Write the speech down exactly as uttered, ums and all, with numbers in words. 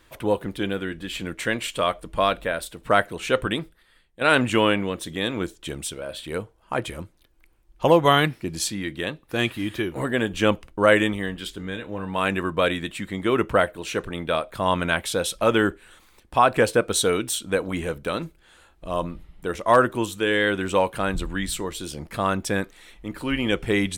Welcome to another edition of Trench Talk, the podcast of practical shepherding. And I'm joined once again with Jim Savastio. Hi, Jim. Hello, Brian. Good to see you again. Thank you, too. We're going to jump right in here in just a minute. I want to remind everybody that you can go to practical shepherding dot com and access other podcast episodes that we have done. Um, there's articles there. There's all kinds of resources and content, including a page